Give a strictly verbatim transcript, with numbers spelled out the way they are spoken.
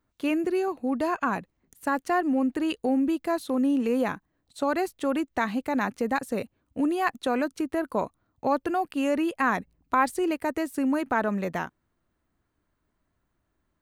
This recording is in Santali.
ᱠᱮᱱᱫᱨᱤᱭᱚ ᱦᱩᱸᱰᱟᱹ ᱟᱨ ᱥᱟᱪᱟᱨ ᱢᱚᱱᱛᱨᱤ ᱚᱢᱵᱤᱠᱟ ᱥᱳᱱᱤᱭ ᱞᱟᱹᱭᱟ, ᱥᱚᱨᱮᱥ ᱪᱚᱨᱤᱛ ᱛᱟᱦᱮᱸ ᱠᱟᱱᱟ ᱪᱮᱫᱟᱜ ᱥᱮ ᱩᱱᱤᱭᱟᱜ ᱪᱚᱞᱚᱛ ᱪᱤᱛᱟᱹᱨ ᱠᱚ ᱚᱛᱱᱚᱼᱠᱤᱭᱟᱹᱨᱤ ᱟᱨ ᱯᱟᱹᱨᱥᱤ ᱞᱮᱠᱟᱛᱮ ᱥᱤᱢᱟᱹᱭ ᱯᱟᱨᱚᱢ ᱞᱮᱫᱟ ᱾